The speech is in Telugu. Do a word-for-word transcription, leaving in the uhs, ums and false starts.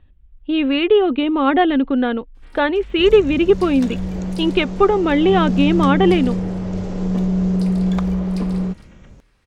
ఈ వీడియో గేమ్ ఆడాలనుకున్నాను, కానీ సీడీ విరిగిపోయింది. ఇంకెప్పుడు మళ్ళీ ఆ గేమ్ ఆడలేను.